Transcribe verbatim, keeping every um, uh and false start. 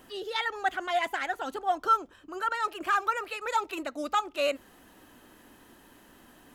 อีเหี้ยแล้วมึงมาทำไมอาสายตั้งสองชั่วโมงครึ่งมึงก็ไม่ต้องกินข้าวมึงก็ไม่ต้องกินไม่ต้องกินแต่กูต้องกิน